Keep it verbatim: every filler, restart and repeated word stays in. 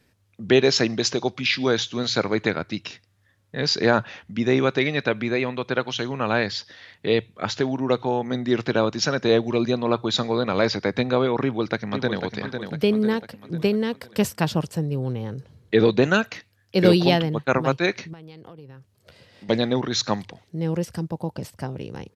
berez hainbesteko pisua ez duen zerbaitegatik. Ez, ea, bidei bat egin eta bidei ondoterako zaigun ala ez. E, astebururako mendi irtera bat izan eta eguraldian nolako izango den ala ez. Eta etengabe horri bueltak ematen egotea. Denak, denak kezka sortzen digunean. Edo denak, edo, edo kontu bakar batek, baina hori da. Baina neurriz kanpo. Neurriz kanpoko kezka hori, bai.